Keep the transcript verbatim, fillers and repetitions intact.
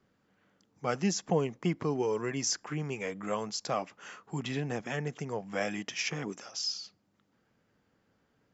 By this point, people were already screaming at ground staff who didn't have anything of value to share with us.